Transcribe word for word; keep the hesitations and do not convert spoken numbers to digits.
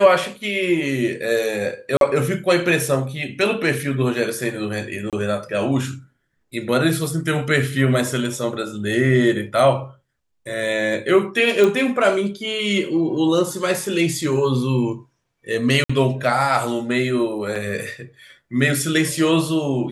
eu acho que é, eu, eu fico com a impressão que, pelo perfil do Rogério Ceni e do, Ren- e do Renato Gaúcho, embora eles fossem ter um perfil mais seleção brasileira e tal, é, eu tenho, eu tenho para mim que o, o lance mais silencioso, é, meio Dom Carlo, meio, é, meio silencioso